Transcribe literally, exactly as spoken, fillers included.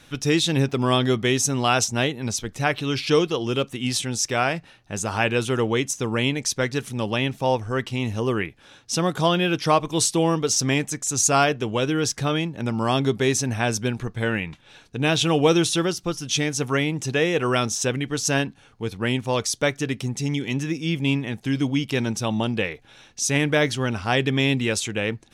Precipitation hit the Morongo Basin last night in a spectacular show that lit up the eastern sky as the high desert awaits the rain expected from the landfall of Hurricane Hilary. Some are calling it a tropical storm, but semantics aside, the weather is coming and the Morongo Basin has been preparing. The National Weather Service puts the chance of rain today at around seventy percent, with rainfall expected to continue into the evening and through the weekend until Monday. Sandbags were in high demand yesterday.